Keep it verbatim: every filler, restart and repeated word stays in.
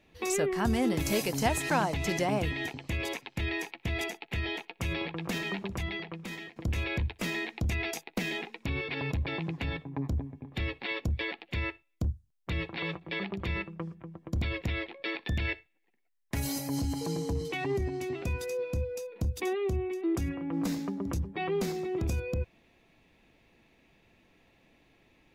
So come in and take a test drive today.